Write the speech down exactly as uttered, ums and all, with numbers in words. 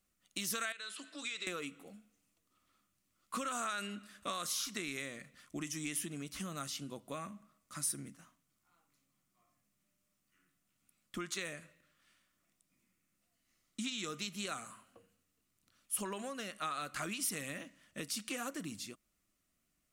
이스라엘은 속국이 되어 있고 그러한 시대에 우리 주 예수님이 태어나신 것과 같습니다. 둘째, 이 여디디야 솔로몬의 아, 다윗의 직계 아들이지요.